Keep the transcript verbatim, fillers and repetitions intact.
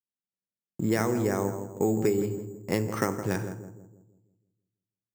Yao Yao, Obey, and Crumpler.